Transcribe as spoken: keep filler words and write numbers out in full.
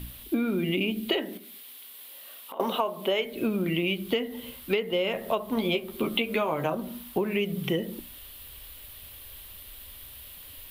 ulyte. Han hadde et ulyte ved det at han gikk bort til garden og lydde.